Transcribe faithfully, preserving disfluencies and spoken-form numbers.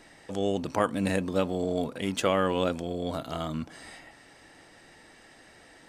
level, department head level, H R level, um,